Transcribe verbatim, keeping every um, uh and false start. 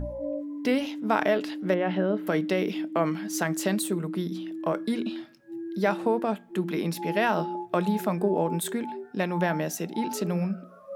Det var alt, hvad jeg havde for i dag om sankthanspsykologi og ild. Jeg håber, du blev inspireret, og lige for en god ordens skyld, lad nu være med at sætte ild til nogen